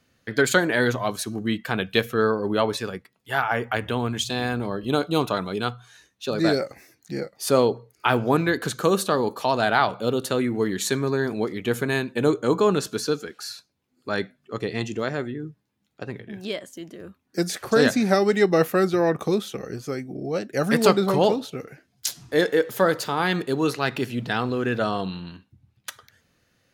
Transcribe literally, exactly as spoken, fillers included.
like there's certain areas obviously where we kind of differ, or we always say like, yeah, I, I don't understand, or you know, you know what I'm talking about, you know, shit like yeah, that. Yeah, yeah. So I wonder, because CoStar will call that out. It'll tell you where you're similar and what you're different in. It'll it'll go into specifics. Like, okay, Angie, do I have you? I think I do. Yes, you do. It's crazy so, yeah. how many of my friends are on CoStar. It's like, what? Everyone is on CoStar. It, it, for a time, it was like if you downloaded um,